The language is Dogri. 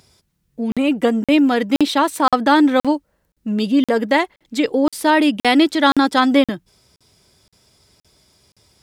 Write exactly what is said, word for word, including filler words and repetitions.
उ'नें गंदे मर्दें शा सावधान र'वो। मिगी लगदा ऐ जे ओह् साढ़े गैह्‌ने चुराना चांह्‌दे न।